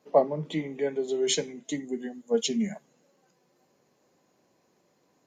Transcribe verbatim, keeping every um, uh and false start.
Pamunkey Indian Reservation in King William, Virginia.